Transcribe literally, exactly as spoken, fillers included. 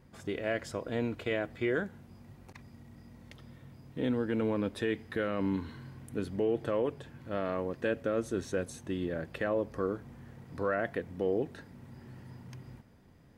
the axle end cap here, and we're going to want to take um, this bolt out. Uh, what that does is that's the uh, caliper bracket bolt.